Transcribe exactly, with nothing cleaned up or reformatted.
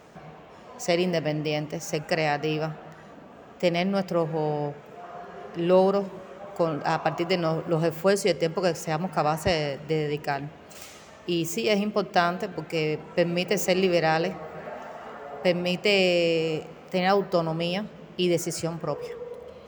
ser independientes, ser creativas, tener nuestros oh, logros con, a partir de no, los esfuerzos y el tiempo que seamos capaces de, de dedicar. Y sí, es importante porque permite ser liberales, permite tener autonomía y decisión propia.